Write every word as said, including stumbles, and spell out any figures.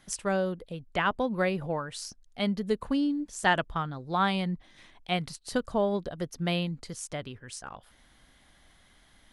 rode a dapple gray horse, and the queen sat upon a lion and took hold of its mane to steady herself.